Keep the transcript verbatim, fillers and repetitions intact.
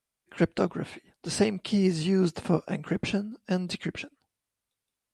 Cryptography: The same key is used for encryption and decryption.